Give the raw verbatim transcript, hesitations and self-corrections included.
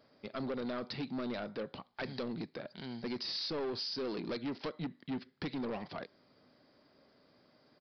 I'm going to now take money out of their pocket. I don't get that. Mm. Like, it's so silly. Like, you're, you're, you're picking the wrong fight.